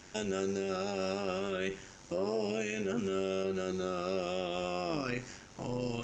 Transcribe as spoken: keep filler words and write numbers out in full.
nanai, oi nanai, oi